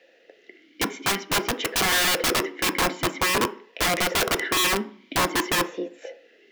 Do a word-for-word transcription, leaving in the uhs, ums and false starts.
It stems from such a carbohydrate with frequent sesame and does not with ham and sesame seeds.